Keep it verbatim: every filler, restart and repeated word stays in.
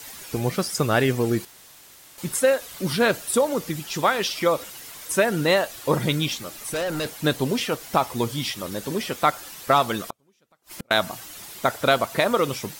Тому що сценарій великий. І це уже в цьому ти відчуваєш, що це не органічно. Це не, не тому, що так логічно, не тому, що так правильно, а тому, що так треба. Так треба Кемерону, щоб